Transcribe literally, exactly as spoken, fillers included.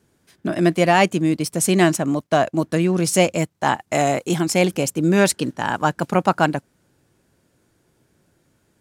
No en mä tiedä äitimyytistä sinänsä, mutta, mutta juuri se, että äh, ihan selkeästi myöskin tämä vaikka propaganda